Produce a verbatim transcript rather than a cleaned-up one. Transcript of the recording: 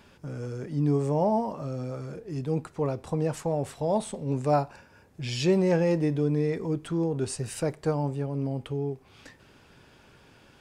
euh, innovant. Euh, et donc pour la première fois en France, on va générer des données autour de ces facteurs environnementaux